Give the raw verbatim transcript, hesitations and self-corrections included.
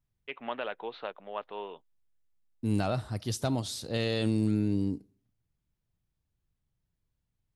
Eh, ¿Cómo anda la cosa? ¿Cómo va todo? Nada, aquí estamos. Em,